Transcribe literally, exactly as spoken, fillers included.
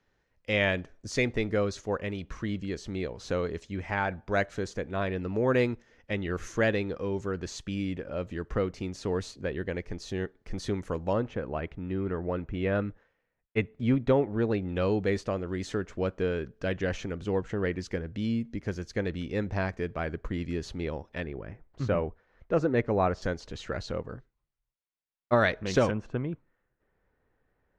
And the same thing goes for any previous meal. So if you had breakfast at nine in the morning and you're fretting over the speed of your protein source that you're going to consume consume for lunch at like noon or one p.m., it you don't really know based on the research what the digestion absorption rate is going to be, because it's going to be impacted by the previous meal anyway. Mm-hmm. So it doesn't make a lot of sense to stress over. All right. Makes so, sense to me.